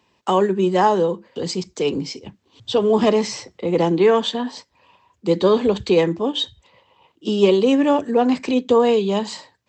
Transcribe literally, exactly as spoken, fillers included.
ha olvidado su existencia. Son mujeres grandiosas de todos los tiempos y el libro lo han escrito ellas